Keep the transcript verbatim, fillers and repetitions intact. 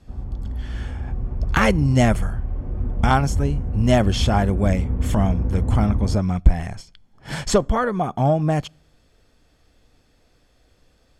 I never, honestly, never shied away from the chronicles of my past. So part of my own match